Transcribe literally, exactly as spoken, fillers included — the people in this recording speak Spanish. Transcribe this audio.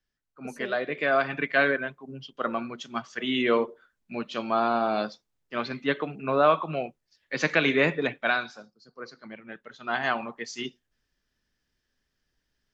Como que el Sí. aire que daba Henry Cavill era como un Superman mucho más frío, mucho más, que no sentía como, no daba como esa calidez de la esperanza. Entonces por eso cambiaron el personaje a uno que sí.